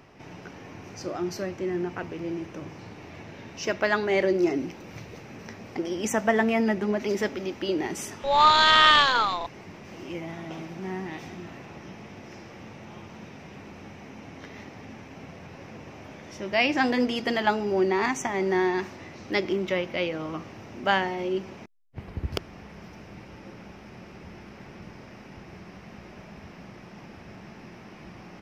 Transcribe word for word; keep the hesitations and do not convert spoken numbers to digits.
So, ang swerte na nakabili nito. Siya palang meron yan. Nag-iisa pa lang yan na dumating sa Pilipinas. Wow! Yan na. So, guys, hanggang dito na lang muna. Sana nag-enjoy kayo. Bye!